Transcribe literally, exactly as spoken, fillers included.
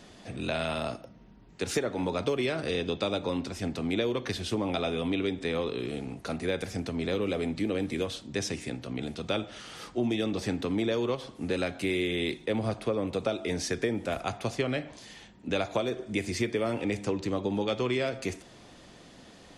La tercera convocatoria, eh, dotada con trescientos mil euros, que se suman a la de dos mil veinte en cantidad de trescientos mil euros, y la veintiuno veintidós de seiscientos mil. En total, un millón doscientos mil euros, de la que hemos actuado en total en setenta actuaciones, de las cuales diecisiete van en esta última convocatoria, que